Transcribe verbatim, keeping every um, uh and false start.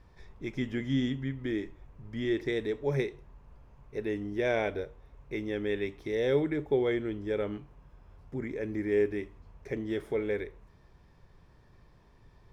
eki jogii ɓiɓɓe biyeteeɗe ɓohe eɗen jaada e ñamele keewɗe ko wayno njaram ɓuri andireede kanje follere.